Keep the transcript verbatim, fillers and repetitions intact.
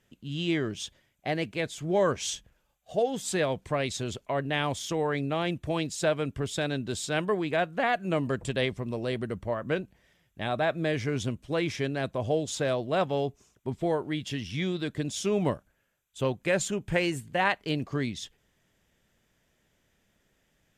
years, and it gets worse. Wholesale prices are now soaring nine point seven percent in December. We got that number today from the Labor Department. Now, that measures inflation at the wholesale level before it reaches you, the consumer. So guess who pays that increase?